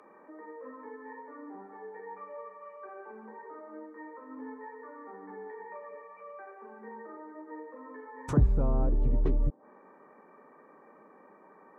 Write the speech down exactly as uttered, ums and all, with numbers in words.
Press hard, keep the faith.